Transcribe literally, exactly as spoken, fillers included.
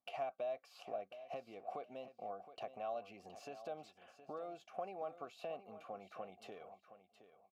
CapEx, like heavy equipment or technologies and systems, rose twenty-one percent in twenty twenty-two.